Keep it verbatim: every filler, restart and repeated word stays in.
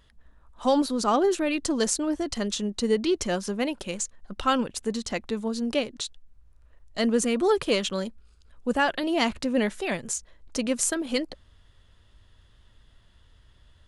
Holmes was always ready to listen with attention to the details of any case upon which the detective was engaged, and was able occasionally, without any active interference, to give some hint